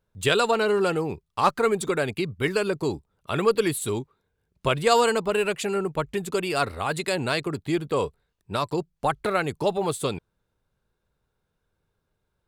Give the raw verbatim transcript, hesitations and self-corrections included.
జలవనరులను ఆక్రమించుకోడానికి బిల్డర్లకు అనుమతులిస్తూ, పర్యావరణ పరిరక్షణను పట్టించుకోని ఆ రాజకీయ నాయకుడి తీరుతో నాకు పట్టరాని కోపమొస్తోంది.